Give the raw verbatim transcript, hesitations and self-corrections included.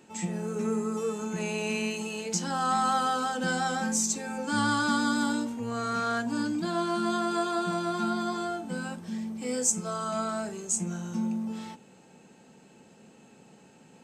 Truly he taught us to love one another. His law is love.